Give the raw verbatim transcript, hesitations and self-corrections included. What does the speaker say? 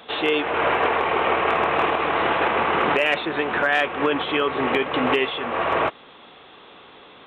shape. Dash isn't cracked, windshield's in good condition.